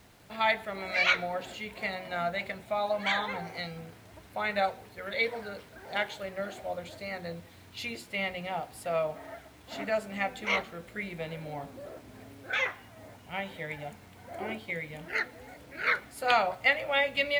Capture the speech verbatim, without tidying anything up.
hide from them anymore. She can, uh, they can follow mom and, and find out. They're able to actually nurse while they're standing. She's standing up, so she doesn't have too much reprieve anymore. I hear you. I hear you. So, anyway, give me a